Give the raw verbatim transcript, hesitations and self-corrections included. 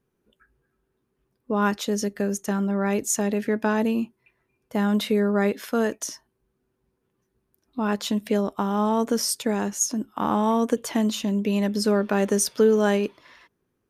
Watch as it goes down the right side of your body, down to your right foot. Watch and feel all the stress and all the tension being absorbed by this blue light